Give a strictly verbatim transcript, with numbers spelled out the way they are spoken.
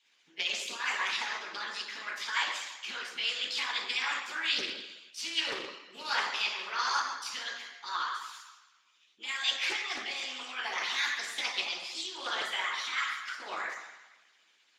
Baseline, I held the bungee cord tight. Coach Bailey counted down three, two, one, and Rob took off. Now, it couldn't have been more than a half a second, and he was at half court.